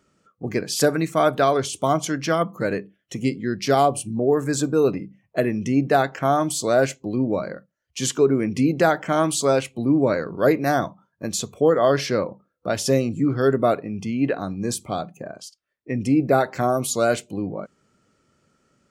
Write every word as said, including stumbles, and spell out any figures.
We'll get a seventy-five dollars sponsored job credit to get your jobs more visibility at Indeed.com slash Blue Wire. Just go to Indeed.com slash Blue Wire right now and support our show by saying you heard about Indeed on this podcast. Indeed.com slash Blue Wire.